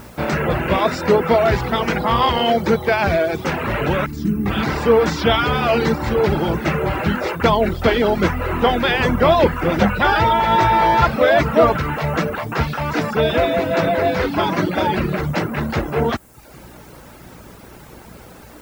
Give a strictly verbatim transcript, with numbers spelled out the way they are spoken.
The Bosco boys coming home to die. What you eat so shall you soar. Please don't fail me, don't man go, cause I can't wake up to save my life.